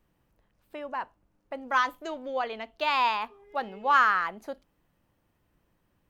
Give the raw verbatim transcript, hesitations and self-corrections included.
ฟิลแบบเป็นบรันช์ดูบัวเลยนะแกหวานหวานชุด